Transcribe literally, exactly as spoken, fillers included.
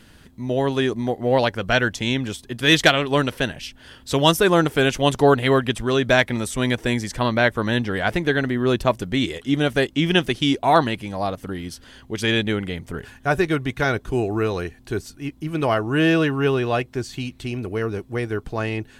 more more, more like the better team. Just it, they just got to learn to finish. So once they learn to finish, once Gordon Hayward gets really back into the swing of things, he's coming back from injury. I think they're going to be really tough to beat, even if they even if the Heat are making a lot of threes, which they didn't do in Game Three. I think it would be kind of cool, really, to even though I really really like this Heat team, the way the way they're playing,